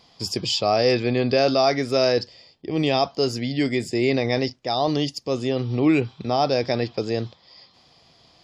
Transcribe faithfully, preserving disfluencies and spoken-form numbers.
Wisst ihr Bescheid, wenn ihr in der Lage seid und ihr habt das Video gesehen, dann kann nicht gar nichts passieren. Null. Nada kann nicht passieren.